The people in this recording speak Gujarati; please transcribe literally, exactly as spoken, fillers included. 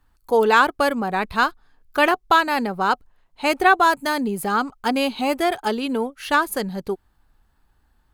કોલાર પર મરાઠા, કડપ્પાના નવાબ, હૈદરાબાદના નિઝામ અને હૈદર અલીનું શાસન હતું.